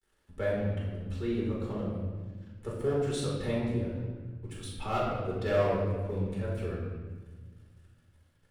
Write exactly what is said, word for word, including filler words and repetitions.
Abandoned on the plea of economy, the fortress of Tangier, which was part of the dower of Queen Catherine,